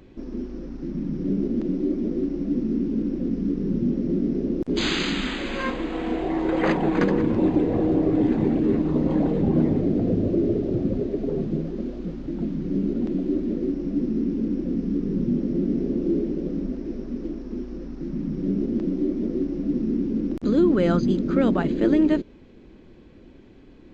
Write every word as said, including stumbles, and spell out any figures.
Blue whales eat krill by filling the